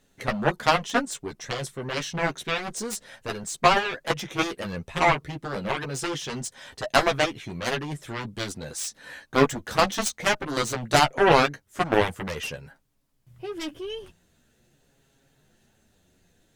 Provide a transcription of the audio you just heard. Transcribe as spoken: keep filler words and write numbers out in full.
Become more conscious with transformational experiences that inspire, educate, and empower people and organizations to elevate humanity through business. Go to conscious capitalism dot org for more information. Hey, Vicki.